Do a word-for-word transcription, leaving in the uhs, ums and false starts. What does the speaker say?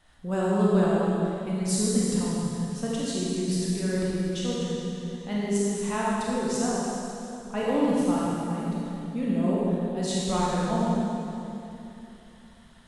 Well, well, in a soothing tone, such as you use to irritated children, and as if half to herself. I only thought you might, you know, as you brought her home.